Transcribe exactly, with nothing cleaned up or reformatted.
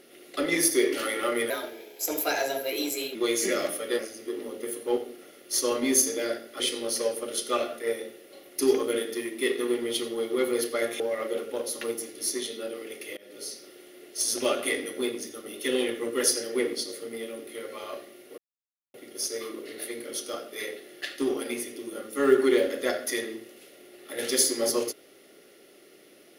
I'm used to it now, you know what I mean? Um, some fighters have the easy way set up for them is a bit more difficult. So I'm used to that. I show myself at the start there, do what I'm going to do, get the win whichever way, whether it's by K O or I'm going to box and wait to decision, I don't really care. It's just about getting the wins, you know what I mean? You can only progress when you win, so for me I don't care about what people say, what people think. I start there, do what I need to do. I'm very good at adapting and adjusting myself to